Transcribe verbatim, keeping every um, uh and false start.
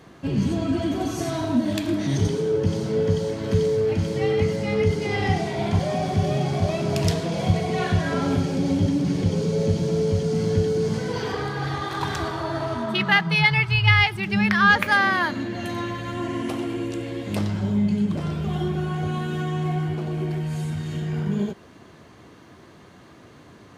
Keep up the energy, guys. You're doing awesome.